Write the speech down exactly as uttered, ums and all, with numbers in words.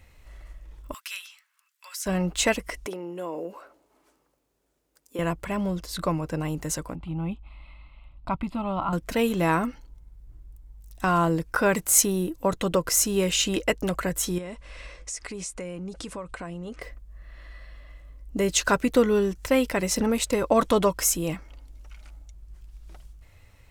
Ok, o să încerc din nou. Era prea mult zgomot înainte să continui. Capitolul al treilea al cărții Ortodoxie și etnocrație, scris de Nikifor Crainic. Deci, capitolul trei, care se numește Ortodoxie.